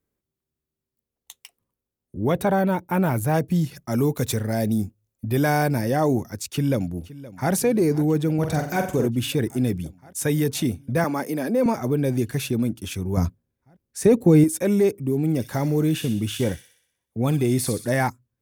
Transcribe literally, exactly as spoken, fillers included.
Wata rana ana zafi a lokacin rani, Dila na yawo a cikin lambu, har sai da ya zo wajen wata ƙatuwar bishiyar inabi, sai ya ce, dama ina neman abin da zai kashe min ƙishirwa. Sai kuwa ya tsalle domin ya kamo reshen bishiyar, wanda ya yi sau ɗaya,